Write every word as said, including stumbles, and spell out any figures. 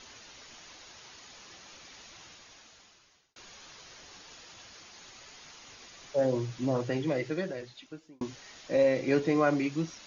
É, não, tem demais, isso é verdade. Tipo assim, é, eu tenho amigos